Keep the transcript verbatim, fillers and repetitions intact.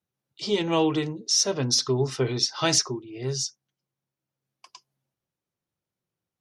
He enrolled in Severn School for his high school years.